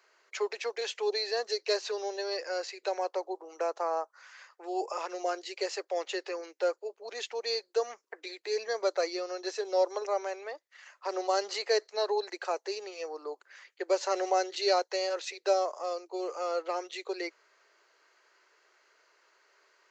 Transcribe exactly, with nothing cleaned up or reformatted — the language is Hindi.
छोटे छोटे स्टोरीज हैं, कैसे उन्होंने सीता माता को ढूंढा था, वो हनुमान जी कैसे पहुंचे थे उन तक, वो पूरी स्टोरी एकदम डिटेल में बताई है उन्होंने। जैसे नॉर्मल रामायण में हनुमान जी का इतना रोल दिखाते ही नहीं है वो लोग, कि बस हनुमान जी आते हैं और सीधा उनको राम जी को ले